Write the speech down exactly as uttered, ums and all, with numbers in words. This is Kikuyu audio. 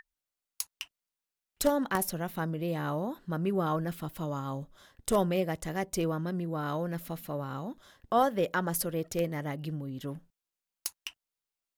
Tom acora family yao, mami wao na baba wao. Tom e gatagati wa mami wao na baba wao, othe amacorete na rangi mũirũ.